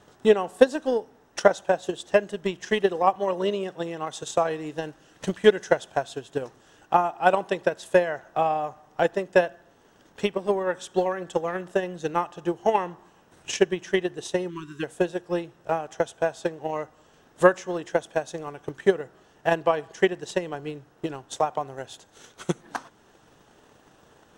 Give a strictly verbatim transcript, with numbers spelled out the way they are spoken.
You know, physical trespassers tend to be treated a lot more leniently in our society than computer trespassers do. Uh, I don't think that's fair. Uh, I think that people who are exploring to learn things and not to do harm should be treated the same whether they're physically uh, trespassing or virtually trespassing on a computer. And by treated the same, I mean, you know, slap on the wrist.